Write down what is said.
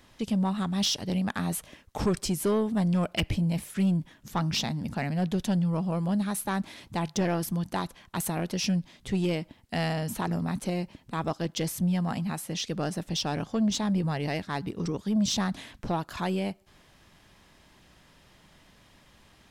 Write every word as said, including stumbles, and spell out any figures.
که ما همش داریم از کورتیزول و نورپینفرین فانکشن میکنیم. اینا دو تا نوروهورمون هستن، در دراز مدت اثراتشون توی سلامت در واقع جسمی ما این هستش که باعث فشار خون میشن، بیماری های قلبی عروقی میشن، پلاک های